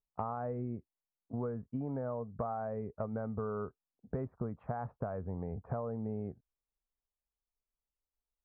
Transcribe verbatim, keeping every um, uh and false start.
I was emailed by a member basically chastising me, telling me